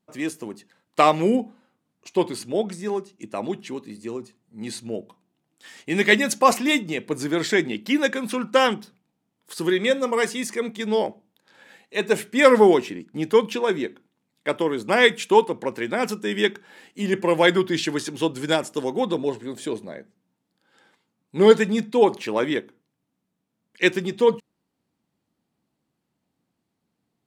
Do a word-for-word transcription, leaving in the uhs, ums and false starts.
соответствовать тому, что ты смог сделать, и тому, чего ты сделать не смог. И, наконец, последнее под завершение. Киноконсультант в современном российском кино – это в первую очередь не тот человек, который знает что-то про тринадцатый век или про войну тысяча восемьсот двенадцатого года, может быть, он все знает. Но это не тот человек. Это не тот